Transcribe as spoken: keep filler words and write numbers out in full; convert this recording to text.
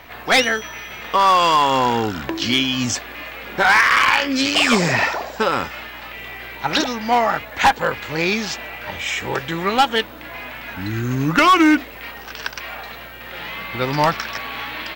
Waiter! Oh, jeez. Ah, yeah. Huh. A little more pepper, please. I sure do love it. You got it. A little more.